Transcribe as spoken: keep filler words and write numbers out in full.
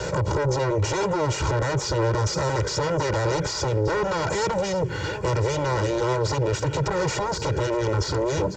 Obchodzą Grzegorz, Horacy oraz Aleksander, Aleksy, Dona, Erwin, Erwina i Eugeniusz. Takie trochę śląskie imiona są, nie?